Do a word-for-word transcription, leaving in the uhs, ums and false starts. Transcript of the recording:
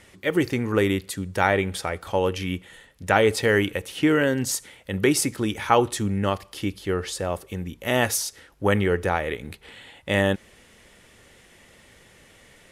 everything related to dieting psychology, dietary adherence, and basically how to not kick yourself in the ass when you're dieting. And